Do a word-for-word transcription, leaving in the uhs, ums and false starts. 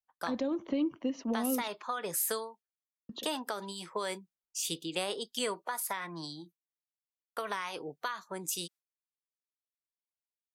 I don't think this was. 巴塞普历史建国年份是伫咧一九八三年，国内有百分之